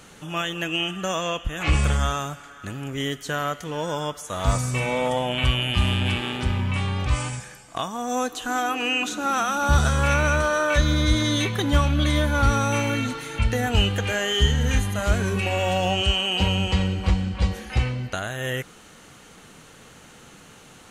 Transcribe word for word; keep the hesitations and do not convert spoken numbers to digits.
ไม่หนึ่งดอแพงตราหนึ่งวิชาทลบสาสงอ๋อช่างสายขยมเลี้ยยเตียงกระไดสายมองแต่